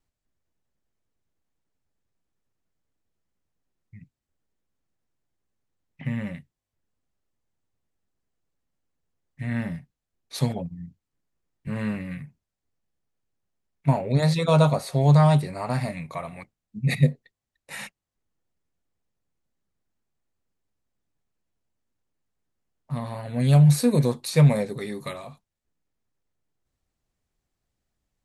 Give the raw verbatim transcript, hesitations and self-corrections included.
うん。うん。そうね。うん。まあ、親父がだから相談相手にならへんからもう、ね。ああ、もういや、もうすぐどっちでもええとか言うから。